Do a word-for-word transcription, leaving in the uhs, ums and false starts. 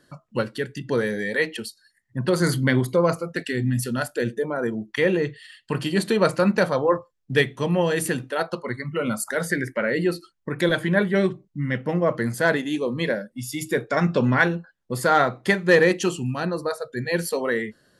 cualquier tipo de derechos. Entonces, me gustó bastante que mencionaste el tema de Bukele, porque yo estoy bastante a favor de cómo es el trato, por ejemplo, en las cárceles para ellos, porque al final yo me pongo a pensar y digo, mira, hiciste tanto mal, o sea, ¿qué derechos humanos vas a tener sobre